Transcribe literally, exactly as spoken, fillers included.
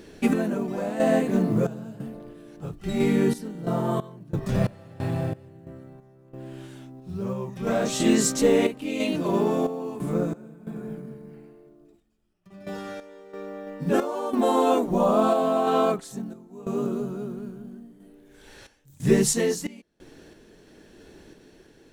Even a wagon rut appears along the path. Low brush is taking over. No more walks in the wood. This is the